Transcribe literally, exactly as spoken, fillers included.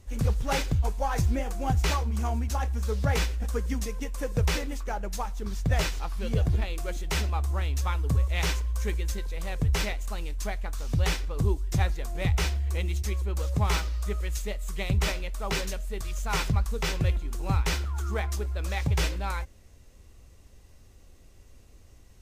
in your plate. A wise man once told me, homie, life is a race, and for you to get to the finish, gotta watch your mistakes. I feel yeah. the pain rushing to my brain, violent with X. Triggers hit your habitat, slanging crack out the left, but who has your back? In these streets filled with crime, different sets, gang banging, throwing up city signs. My clip will make you blind. Strapped with the Mac and the nine.